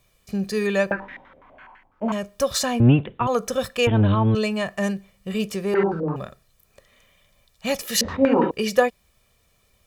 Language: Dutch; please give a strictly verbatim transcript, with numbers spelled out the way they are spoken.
natuurlijk. Uh, toch zijn niet alle terugkerende handelingen een ritueel noemen. Het verschil is dat